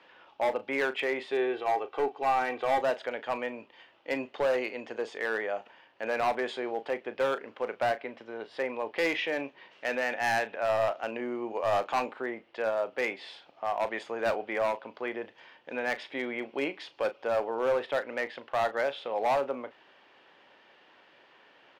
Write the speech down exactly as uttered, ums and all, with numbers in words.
all the beer chases, all the Coke lines, all that's going to come in, in play into this area. And then obviously we'll take the dirt and put it back into the same location, and then add uh, a new uh, concrete uh, base. Uh, obviously that will be all completed in the next few weeks, but uh, we're really starting to make some progress. So a lot of them